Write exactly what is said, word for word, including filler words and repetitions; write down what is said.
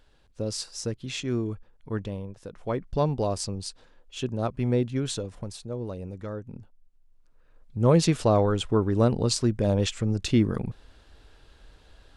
Thus Sekishu ordained that white plum blossoms should not be made use of when snow lay in the garden. Noisy flowers were relentlessly banished from the tea room.